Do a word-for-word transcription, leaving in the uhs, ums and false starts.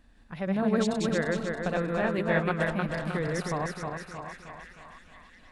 I have no wish to serve, but I would gladly bear my pain through this false false false.